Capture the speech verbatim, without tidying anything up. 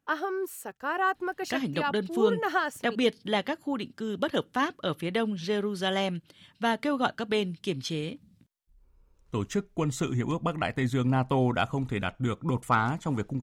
Các hành động đơn phương, đặc biệt là các khu định cư bất hợp pháp ở phía đông Jerusalem và kêu gọi các bên kiềm chế. Tổ chức quân sự Hiệp ước Bắc Đại Tây Dương NATO đã không thể đạt được đột phá trong việc cung